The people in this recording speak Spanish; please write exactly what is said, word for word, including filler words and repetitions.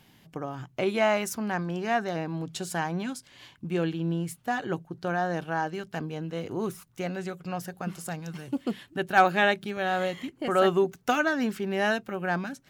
Proa. Ella es una amiga de muchos años, violinista, locutora de radio, también de, uff, tienes yo no sé cuántos años de, de trabajar aquí, ¿verdad, Betty? Exacto. Productora de infinidad de programas